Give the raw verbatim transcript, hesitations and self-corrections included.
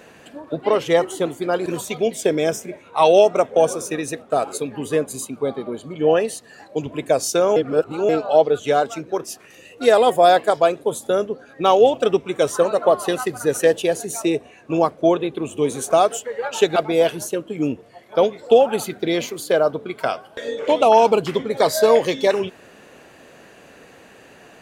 o projeto sendo finalizado no segundo semestre, a obra possa ser executada. São duzentos e cinquenta e dois milhões, com duplicação, obras de arte importantes. E ela vai acabar encostando na outra duplicação da quatrocentos e dezessete S C, num acordo entre os dois estados, chegar a B R cento e um. Então, todo esse trecho será duplicado. Toda obra de duplicação requer um